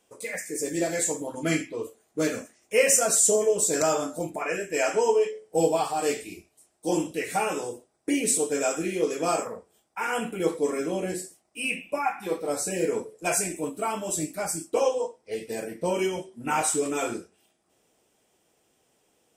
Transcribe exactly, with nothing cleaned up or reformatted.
¿Por qué es que se miran esos monumentos? Bueno, esas solo se daban con paredes de adobe o bajareque, con tejado, pisos de ladrillo de barro, amplios corredores y patio trasero. Las encontramos en casi todo el territorio nacional.